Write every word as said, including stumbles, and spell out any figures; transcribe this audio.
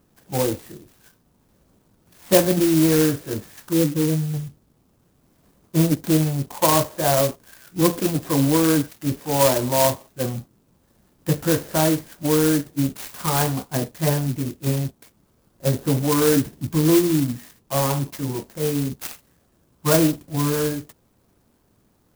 voices. Seventy years of scribbling, inking, cross-outs, looking for words before I lost them. The precise word each time I penned the ink as the word blues onto a page. Right word,